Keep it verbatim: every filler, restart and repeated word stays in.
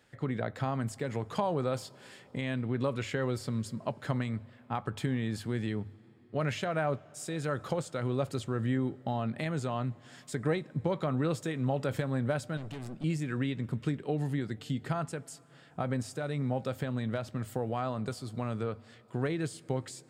equity dot com and schedule a call with us, and we'd love to share with some some upcoming opportunities with you. I want to shout out Cesar Costa, who left us a review on Amazon. It's a great book on real estate and multifamily investment. It gives an easy to read and complete overview of the key concepts. I've been studying multifamily investment for a while, and this is one of the greatest books